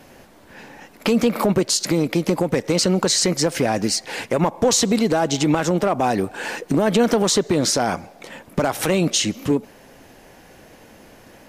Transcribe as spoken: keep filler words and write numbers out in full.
Quem tem, quem tem competência nunca se sente desafiado. É uma possibilidade de mais um trabalho. Não adianta você pensar para frente... Pro